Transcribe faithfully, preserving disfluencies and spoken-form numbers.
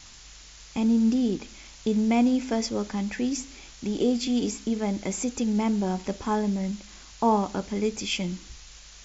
And indeed, in many first world countries, the A G is even a sitting member of the parliament or a politician.